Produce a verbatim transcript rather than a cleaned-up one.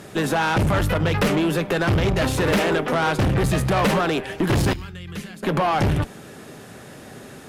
His eye. First I make the music, then I made that shit an enterprise. This is dope money. You can say my name is Escobar.